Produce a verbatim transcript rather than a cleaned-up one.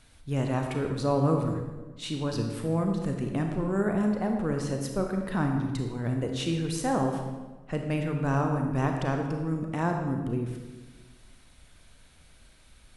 Yet after it was all over, she was informed that the Emperor and Empress had spoken kindly to her, and that she herself had made her bow and backed out of the room admirably.